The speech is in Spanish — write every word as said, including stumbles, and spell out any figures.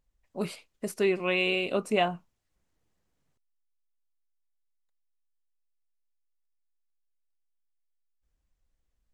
Uy, estoy re oxidada.